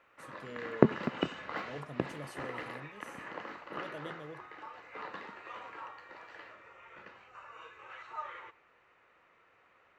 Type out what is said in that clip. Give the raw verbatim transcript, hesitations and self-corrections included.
Así que me gustan mucho las ciudades grandes, pero también me gusta...